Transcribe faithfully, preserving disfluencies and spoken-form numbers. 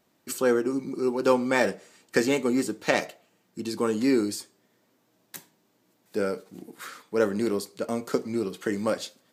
flavor, it don't matter, because you ain't going to use a pack. You're just going to use the whatever noodles, the uncooked noodles pretty much.